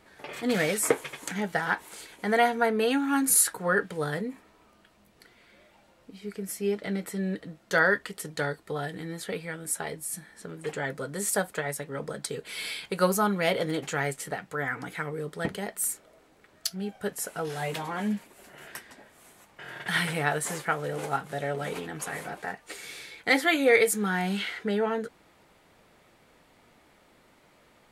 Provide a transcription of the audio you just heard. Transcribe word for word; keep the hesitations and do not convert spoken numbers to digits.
Anyways, I have that. And then I have my Mehron Squirt Blood. If you can see it, and it's in dark, it's a dark blood, and this right here on the sides, some of the dried blood. This stuff dries like real blood too. It goes on red and then it dries to that brown, like how real blood gets. Let me put a light on. Uh, yeah, this is probably a lot better lighting. I'm sorry about that. And this right here is my Mehron